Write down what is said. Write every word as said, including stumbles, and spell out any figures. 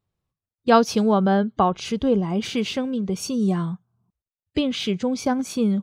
邀请我们保持对来世生命的信仰，并始终相信